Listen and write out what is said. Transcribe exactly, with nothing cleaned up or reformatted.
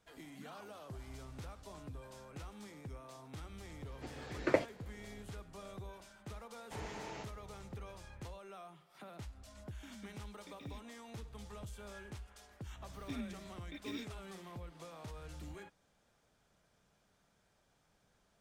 Y ya la vi anda con dos, la amiga me miró. El I P se pegó, claro que sí, claro que entró. Hola, je. Mi nombre es Baboni, un gusto, un placer. Aprovechame hoy con no me vuelve a ver.